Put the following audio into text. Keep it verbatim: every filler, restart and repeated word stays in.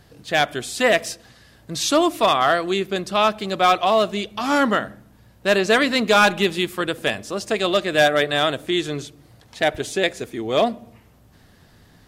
chapter six. And so far, we've been talking about all of the armor. That is, everything God gives you for defense. Let's take a look at that right now in Ephesians chapter six, if you will.